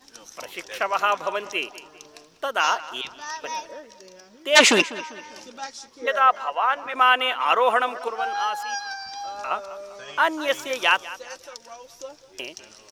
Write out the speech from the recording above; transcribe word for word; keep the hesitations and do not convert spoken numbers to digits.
प्रशिक्षवः भवन्ति तदा तेषु यदा भवान् विमाने आरोहणं कुर्वन् आसीत् अन्यस्य यात्रा